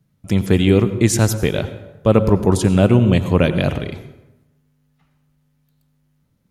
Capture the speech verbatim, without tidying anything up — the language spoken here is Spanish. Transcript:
La parte inferior es áspera para proporcionar un mejor agarre.